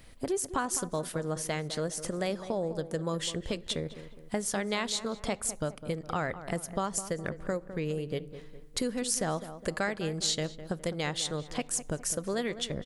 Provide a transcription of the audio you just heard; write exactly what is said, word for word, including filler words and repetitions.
It is possible for Los Angeles to lay hold of the motion picture as our national textbook in art as Boston appropriated to herself the guardianship of the national textbooks of literature.